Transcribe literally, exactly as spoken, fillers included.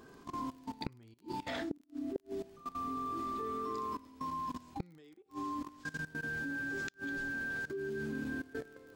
Me? Maybe?